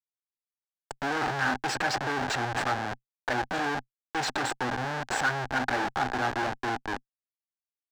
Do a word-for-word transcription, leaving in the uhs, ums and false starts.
La estas dolĉa infano, kaj tio estos por mi sankta kaj agrabla tempo.